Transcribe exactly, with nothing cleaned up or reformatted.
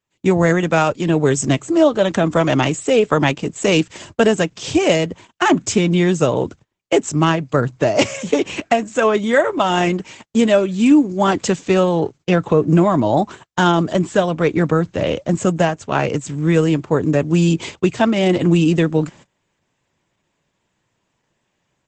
You're worried about, you know, where's the next meal going to come from? Am I safe? Are my kids safe? But as a kid, I'm ten years old. It's my birthday. And so in your mind, you know, you want to feel, air quote, normal um, and celebrate your birthday. And so that's why it's really important that we we come in and we either will